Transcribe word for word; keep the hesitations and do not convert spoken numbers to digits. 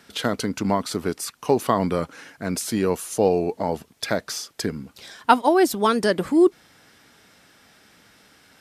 Chatting to Marksovitz, co-founder and C F O of Tex, Tim. I've always wondered who